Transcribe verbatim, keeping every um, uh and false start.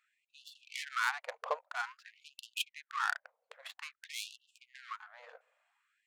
Schematic and pump guns and heated blood through state veins in my veins.